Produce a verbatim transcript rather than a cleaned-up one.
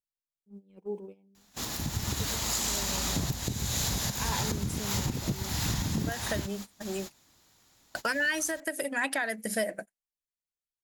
يا رورو يعني بجد عقل إنسان ما شاء الله. الله يخلّيكِ حبيبي. وأنا عايزة أتّفق معاكِ على اتفاق بقى.